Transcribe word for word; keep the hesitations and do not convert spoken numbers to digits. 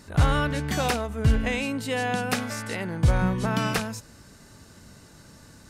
Undercover angel standing by my